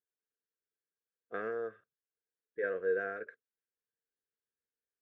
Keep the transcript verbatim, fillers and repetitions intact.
Ah, Fear of the Dark.